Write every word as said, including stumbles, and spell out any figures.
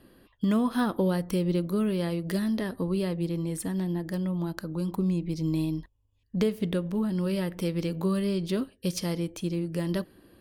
Nooha owatebire gooro ya Uganda obu yabaire nezaana na Ghana omu mwaka gw'enkumi ibiri n'ena. David Obuwa niwe yatebire gooro egyo ekyareetiire Uganda